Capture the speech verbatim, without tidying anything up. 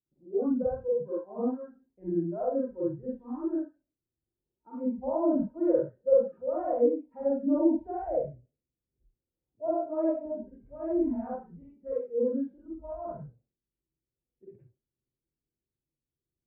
one vessel for honor and another for dishonor? I mean, Paul is clear. The clay has no say. What right does the clay have to dictate orders to the potter?